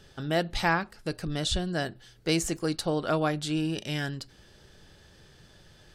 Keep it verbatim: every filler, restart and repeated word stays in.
MedPAC, the commission that basically told O I G and